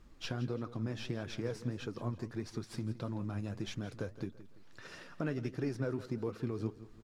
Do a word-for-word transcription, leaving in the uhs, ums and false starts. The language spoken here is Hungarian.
Sándornak a Messiási eszme és az Antikrisztus című tanulmányát ismertettük. A negyedik részben Ruf Tibor filozóf